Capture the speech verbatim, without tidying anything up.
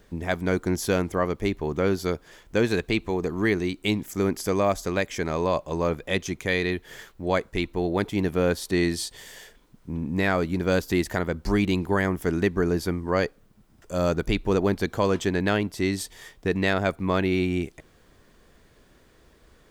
and have no concern for other people. Those are those are the people that really influenced the last election a lot. A lot of educated white people went to universities. Now university is kind of a breeding ground for liberalism, right? Uh, the people that went to college in the nineties that now have money